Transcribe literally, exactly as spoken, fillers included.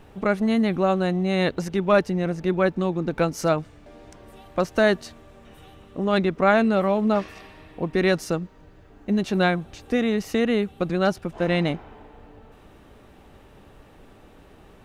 Упражнение главное не сгибать и не разгибать ногу до конца. Поставить ноги правильно, ровно, упереться. И начинаем. четыре серии по двенадцать повторений.